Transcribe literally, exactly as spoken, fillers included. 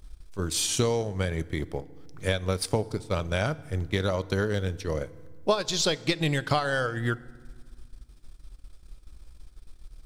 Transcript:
for so many people. And let's focus on that and get out there and enjoy it. Well, it's just like getting in your car or your